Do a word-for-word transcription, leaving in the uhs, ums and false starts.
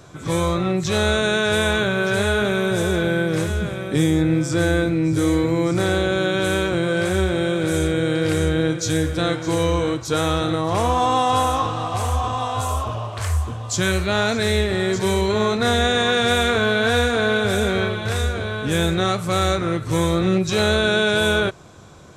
کنج این زندونه چه تک و تنها، چه غریبونه یه نفر کنج